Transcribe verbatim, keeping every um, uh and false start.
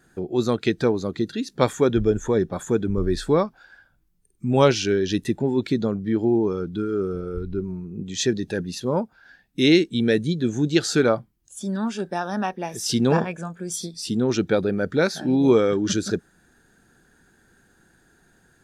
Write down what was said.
aux enquêteurs, aux enquêtrices, parfois de bonne foi et parfois de mauvaise foi. Moi, je, j'ai été convoqué dans le bureau de, de, du chef d'établissement et il m'a dit de vous dire cela. Sinon, je perdrais ma place, sinon, par exemple aussi. Sinon, je perdrais ma place ah, ou, euh, ou je serais